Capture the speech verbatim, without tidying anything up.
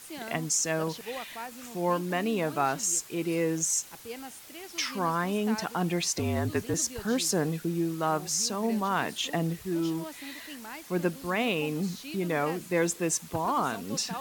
And so for many of us, it is trying to understand that this person who you love so much and who, for the brain, you know, there's this bond